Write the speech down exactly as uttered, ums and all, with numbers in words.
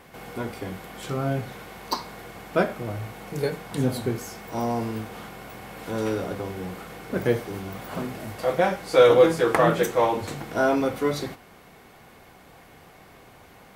Okay. Try back or yeah. enough space? Um, uh, I don't walk. Okay. Okay. So, okay. What's your project called? Um, my project.